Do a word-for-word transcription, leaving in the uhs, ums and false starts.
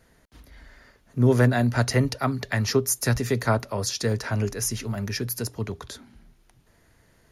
Nur wenn ein Patentamt ein Schutzzertifikat ausstellt, handelt es sich um ein geschütztes Produkt.